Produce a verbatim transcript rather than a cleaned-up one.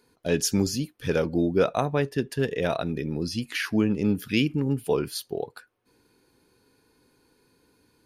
Als Musikpädagoge arbeitete er an den Musikschulen in Vreden und Wolfsburg.